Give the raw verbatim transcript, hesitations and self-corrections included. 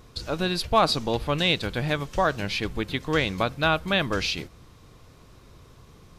that it is possible for NATO to have a partnership with Ukraine but not membership.